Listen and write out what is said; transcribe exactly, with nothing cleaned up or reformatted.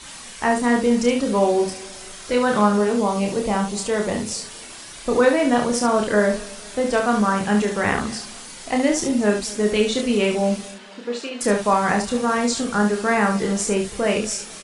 as had been digged of old, they went onward along it without disturbance. But where they met with solid earth, they dug a mine underground, and this in hopes that they should be able to proceed so far as to rise from underground in a safe place,